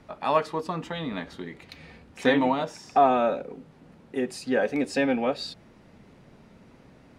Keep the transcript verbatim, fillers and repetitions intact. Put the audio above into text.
Alex, what's on training next week? Training, Sam and Wes? Uh, it's, yeah, I think it's Sam and Wes.